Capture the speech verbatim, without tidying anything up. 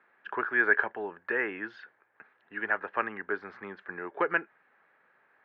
as quickly as a couple of days, you can have the funding your business needs for new equipment,